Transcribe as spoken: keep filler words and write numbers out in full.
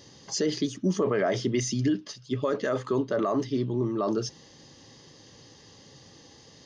Hauptsächlich Uferbereiche besiedelt, die heute aufgrund der Landhebung im Landes